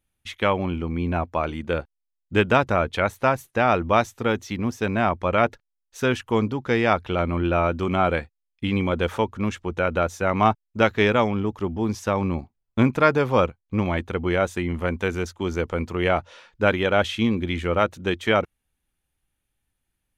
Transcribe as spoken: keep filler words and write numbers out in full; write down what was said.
mișca în lumina palidă. De data aceasta, Stea Albastră ținuse neapărat să-și conducă ea clanul la adunare. Inimă de Foc nu-și putea da seama dacă era un lucru bun sau nu. Într-adevăr, nu mai trebuia să inventeze scuze pentru ea, dar era și îngrijorat de ce ar